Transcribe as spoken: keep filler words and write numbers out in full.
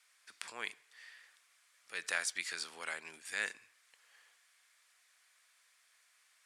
the point. But that's because of what I knew then.